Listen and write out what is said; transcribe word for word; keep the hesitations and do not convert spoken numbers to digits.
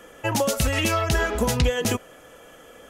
Mosione kungendu